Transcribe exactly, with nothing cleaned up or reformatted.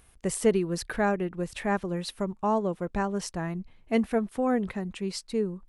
The city was crowded with travelers from all over Palestine and from foreign countries too.